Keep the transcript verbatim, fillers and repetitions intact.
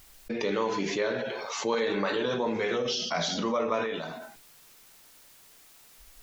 El presidente no oficial fue el mayor de bomberos Asdrúbal Varela.